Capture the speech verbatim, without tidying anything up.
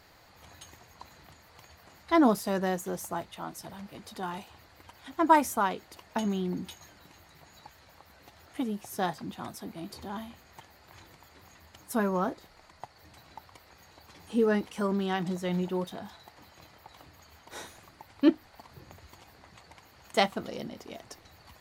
And also there's the slight chance that I'm going to die. And by slight, I mean pretty certain chance I'm going to die. Sorry, what? He won't kill me, I'm his only daughter. Definitely an idiot.